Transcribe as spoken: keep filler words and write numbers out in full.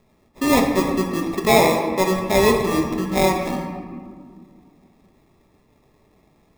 Here the speaking together, there is variety in comparison.